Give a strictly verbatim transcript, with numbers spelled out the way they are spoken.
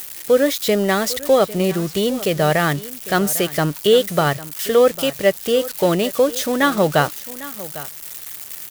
पुरुष जिम्नास्ट को अपने रूटीन के दौरान कम से कम एक बार फ्लोर के प्रत्येक कोने को छूना होगा।